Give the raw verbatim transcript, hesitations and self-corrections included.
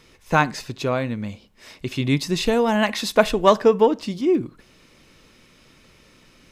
Thanks for joining me. If you're new to the show, and an extra special welcome aboard to you.